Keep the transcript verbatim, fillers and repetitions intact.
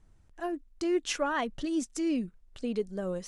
Oh, do try, please do, pleaded Lois.